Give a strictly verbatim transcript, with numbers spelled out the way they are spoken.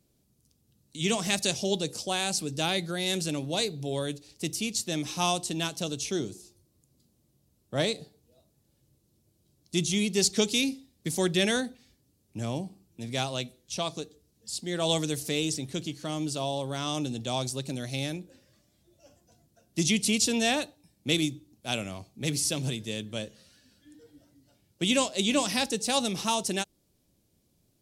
You don't have to hold a class with diagrams and a whiteboard to teach them how to not tell the truth. Right? Did you eat this cookie before dinner? No. And they've got like chocolate smeared all over their face and cookie crumbs all around and the dog's licking their hand. Did you teach them that? Maybe, I don't know. Maybe somebody did, but but you don't you don't have to tell them how to not